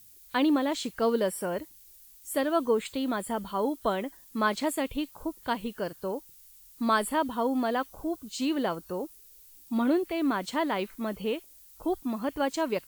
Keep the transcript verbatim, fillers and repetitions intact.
आणि मला शिकवलं सर, सर्व गोष्टी माझा भाऊ पण माझ्यासाठी खूप काही करतो, माझा भाऊ मला खूप जीव लावतो, म्हणून ते माझ्या लाईफमध्ये खूप महत्त्वाच्या व्यक्ती